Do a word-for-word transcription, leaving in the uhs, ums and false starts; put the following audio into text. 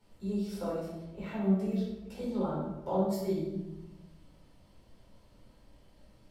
ieithoedd eu hanfon i'r ceulan Bont Ddu.